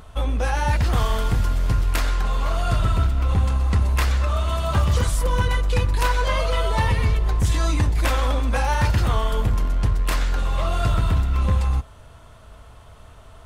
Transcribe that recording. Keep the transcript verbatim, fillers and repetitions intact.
I'm back home. I just wanna keep calling your name until you come back home.